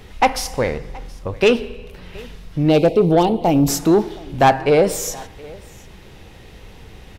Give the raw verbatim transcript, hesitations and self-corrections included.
x squared. Okay? Negative one times two, that is